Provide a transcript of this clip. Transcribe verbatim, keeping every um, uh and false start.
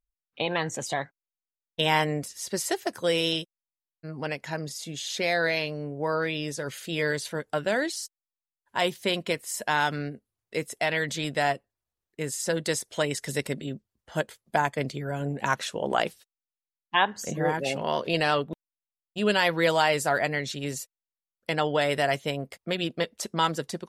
Amen, sister. And specifically, when it comes to sharing worries or fears for others, I think it's um, it's energy that is so displaced because it could be put back into your own actual life. Absolutely. Your actual, you know, you and I realize our energies in a way that I think maybe moms of typical